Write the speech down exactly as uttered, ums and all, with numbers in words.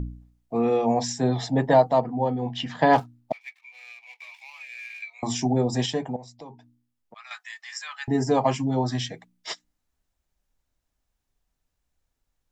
Euh, on se, on se mettait à table, moi et mon petit frère, on se jouait aux échecs non-stop. Voilà, des, des heures et des heures à jouer aux échecs.